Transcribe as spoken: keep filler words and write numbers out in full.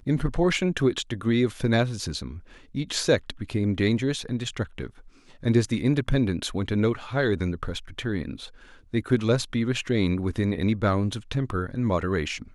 In proportion to its degree of fanaticism, each sect became dangerous and destructive, and as the Independents went a note higher than the Presbyterians, they could less be restrained within any bounds of temper and moderation.